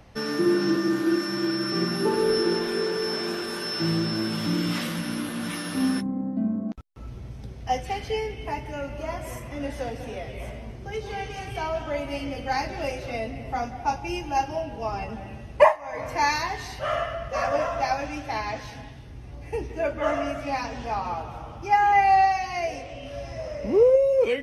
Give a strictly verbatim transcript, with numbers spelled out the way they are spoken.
Attention Petco guests and associates. Please join me in celebrating the graduation from Puppy Level one for Tash, that would, that would be Tash, the Burmese Mountain Dog. Yay! Woo!